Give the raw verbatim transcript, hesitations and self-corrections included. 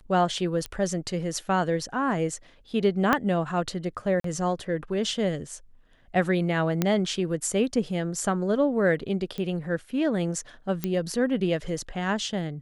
While she was present to his father's eyes, he did not know how to declare his altered wishes. Every now and then she would say to him some little word indicating her feelings of the absurdity of his passion.